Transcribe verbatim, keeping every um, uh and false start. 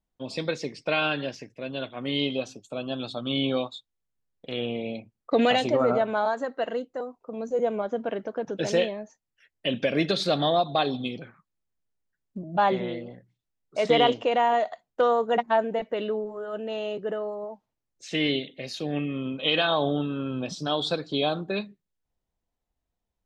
como siempre se extraña, se extraña la familia, se extrañan los amigos. eh, ¿Cómo era Así que que se bueno, llamaba ese perrito? ¿Cómo se llamaba ese perrito que tú ese, tenías? el perrito se llamaba Balmir. Balmy. Eh, Ese era el sí, que era todo grande, peludo, negro. sí, es un, era un schnauzer gigante